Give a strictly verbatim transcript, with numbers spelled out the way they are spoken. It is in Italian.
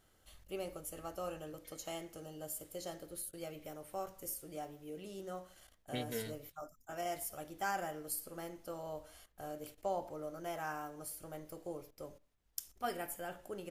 Prima in conservatorio nell'Ottocento, nel Settecento tu studiavi pianoforte, studiavi violino, eh, Mhm. studiavi flauto traverso, la chitarra era lo strumento eh, del popolo, non era uno strumento colto. Poi grazie ad alcuni